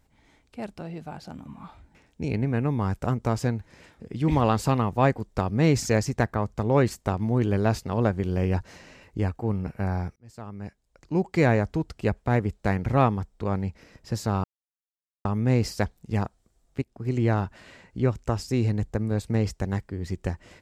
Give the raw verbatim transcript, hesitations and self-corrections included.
kertoi hyvää sanomaa. Niin, nimenomaan, että antaa sen Jumalan sanan vaikuttaa meissä ja sitä kautta loistaa muille läsnä oleville. Ja, ja kun ää, me saamme lukea ja tutkia päivittäin Raamattua, niin se saa meissä ja pikkuhiljaa johtaa siihen, että myös meistä näkyy sitä